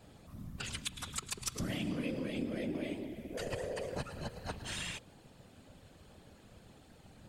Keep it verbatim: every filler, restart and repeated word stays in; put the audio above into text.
Ring, ring, ring, ring, ring.